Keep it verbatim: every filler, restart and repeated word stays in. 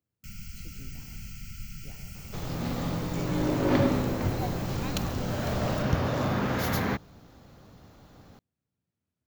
to do that. Yes.